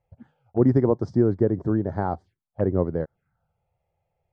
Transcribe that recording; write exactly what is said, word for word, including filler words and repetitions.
What do you think about the Steelers getting three and a half heading over there?